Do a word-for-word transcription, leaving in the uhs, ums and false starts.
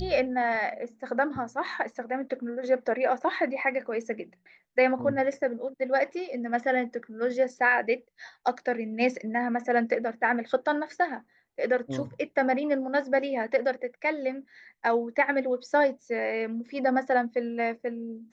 إن استخدامها صح، استخدام التكنولوجيا بطريقة صح دي حاجة كويسة جدًا، زي ما إمم. كنا لسه بنقول دلوقتي إن مثلًا التكنولوجيا ساعدت أكتر الناس إنها مثلًا تقدر تعمل خطة لنفسها، تقدر تشوف إمم. إيه التمارين المناسبة ليها، تقدر تتكلم أو تعمل websites مفيدة مثلًا في ال في ال